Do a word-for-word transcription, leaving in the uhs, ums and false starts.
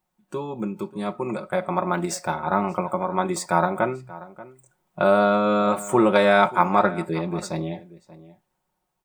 itu bentuknya pun nggak kayak kamar mandi sekarang. Kalau kamar mandi sekarang kan uh, full kayak kamar gitu ya biasanya.